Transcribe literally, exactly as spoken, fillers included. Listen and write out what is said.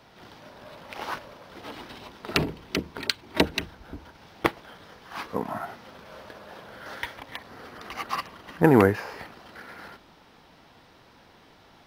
Hold on. Anyways.